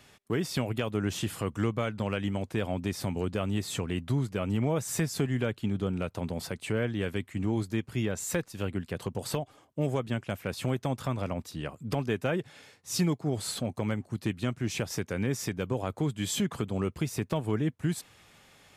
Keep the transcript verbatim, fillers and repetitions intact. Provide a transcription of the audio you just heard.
Oui, si on regarde le chiffre global dans l'alimentaire en décembre dernier sur les douze derniers mois, c'est celui-là qui nous donne la tendance actuelle. Et avec une hausse des prix à sept virgule quatre pour cent, on voit bien que l'inflation est en train de ralentir. Dans le détail, si nos courses ont quand même coûté bien plus cher cette année, c'est d'abord à cause du sucre dont le prix s'est envolé plus